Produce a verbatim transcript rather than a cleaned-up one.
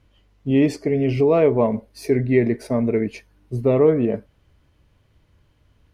Я искренне желаю вам, Сергей Александрович, здоровья.